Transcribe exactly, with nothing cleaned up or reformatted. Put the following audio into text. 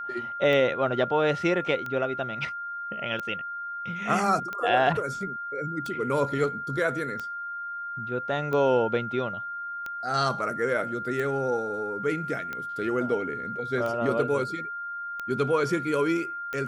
Sí. Eh, bueno, ya puedo decir que yo la vi también en el cine. Ah, tú no la habías visto Ah, en el cine, es muy chico. No, es que yo, ¿tú qué edad tienes? yo tengo veintiuno. Ah, para que veas, yo te llevo veinte años, te llevo el doble. Entonces, Bueno, yo te puedo eso. decir, yo te puedo decir que yo vi el